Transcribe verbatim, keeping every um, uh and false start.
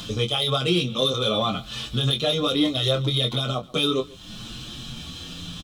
desde calle Barín, no desde La Habana, desde calle Barín allá en Villa Clara, Pedro